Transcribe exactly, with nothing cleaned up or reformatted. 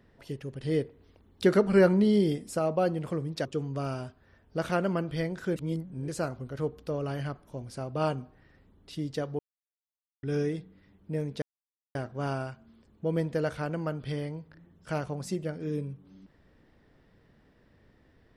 เขตทั่วประเทศเกี่ยวกับเรื่องนี้ชาวบ้านอยู่นครหลวงวิจักรจมว่าราคาน้ำมันแพงขึ้นมีได้สร้างผลกระทบต่อรายรับของชาวบ้านที่จะบ่เลยเนื่องจากว่าบ่แม่นแต่ราคาน้ำมันแพงค่าของชีพอย่างอื่น